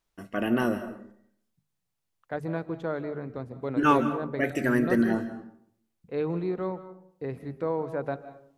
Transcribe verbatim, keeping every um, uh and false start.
para nada. Casi no he escuchado el libro entonces. Bueno, te doy una No, pequeña prácticamente sinopsis. nada. Es un libro escrito, o sea,